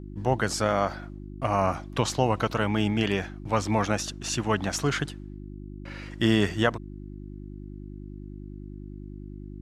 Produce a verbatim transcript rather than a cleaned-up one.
Бога за а, то слово, которое мы имели возможность сегодня слышать. И я бы